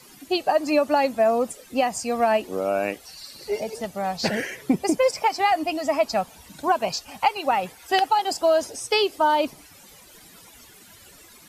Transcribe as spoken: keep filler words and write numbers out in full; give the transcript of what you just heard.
Keep under your blindfold. Yes, you're right. Right. It's a brush. We're supposed to catch her out and think it was a hedgehog. Rubbish. Anyway, so the final scores, Steve five,